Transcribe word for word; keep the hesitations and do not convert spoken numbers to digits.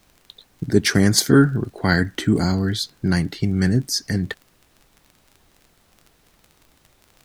The transfer required two hours, nineteen minutes and